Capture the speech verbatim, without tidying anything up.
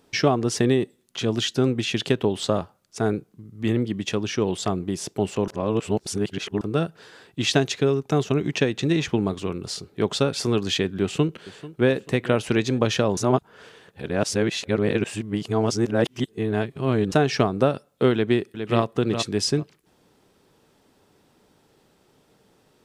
Şu anda seni çalıştığın bir şirket olsa, sen benim gibi çalışıyor olsan bir sponsorlarla işten çıkarıldıktan sonra üç ay içinde iş bulmak zorundasın. Yoksa sınır dışı ediliyorsun ve tekrar sürecin başı alır zaman sen şu anda öyle bir rahatlığın içindesin.